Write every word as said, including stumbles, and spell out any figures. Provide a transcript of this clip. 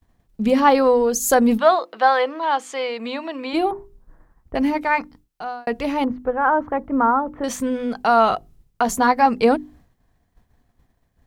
Vi har jo, som I ved, været inde og se Mew min Mew den her gang, og det har inspireret os rigtig meget til sådan at, at snakke om evne.